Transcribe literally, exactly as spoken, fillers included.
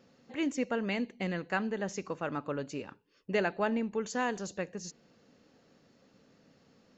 principalment en el camp de la psicofarmacologia, de la qual n'impulsà els aspectes